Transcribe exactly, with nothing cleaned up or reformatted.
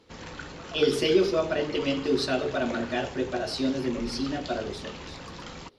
El sello fue aparentemente usado para marcar preparaciones de medicina para los otros.